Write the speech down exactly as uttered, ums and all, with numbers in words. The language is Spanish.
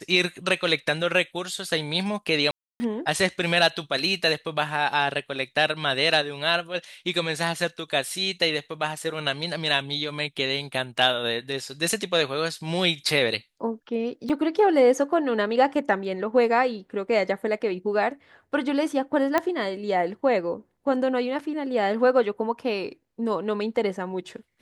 ir recolectando recursos ahí mismo que digamos, Ujú. haces primero tu palita, después vas a, a recolectar madera de un árbol y comenzás a hacer tu casita y después vas a hacer una mina. Mira, a mí yo me quedé encantado de, de eso, de ese tipo de juegos, es muy chévere. Ok, yo creo que hablé de eso con una amiga que también lo juega y creo que ella fue la que vi jugar, pero yo le decía, ¿cuál es la finalidad del juego? Cuando no hay una finalidad del juego, yo como que no, no me interesa mucho.